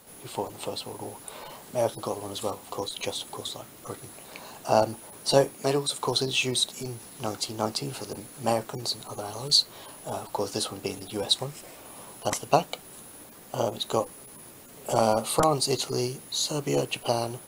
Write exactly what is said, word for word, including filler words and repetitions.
who fought in the First World War. America got one as well, of course, just of course like Britain. Um, so medals, of course, introduced in nineteen nineteen for the Americans and other allies. Uh, of course, this one being the U S one. That's the back. Um, it's got uh, France, Italy, Serbia, Japan,